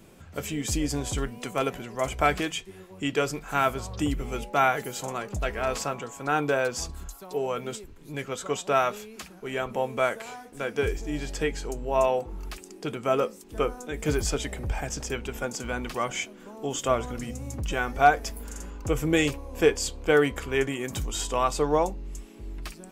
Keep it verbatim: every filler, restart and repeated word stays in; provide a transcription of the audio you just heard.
a few seasons to develop his rush package. He doesn't have as deep of his bag as someone like, like Alessandro Fernandez or Nicolas Gustave or Jan Bombeck. Like, he just takes a while to develop, but because it's such a competitive defensive end of rush, All-Star is going to be jam-packed. But for me, fits very clearly into a starter role.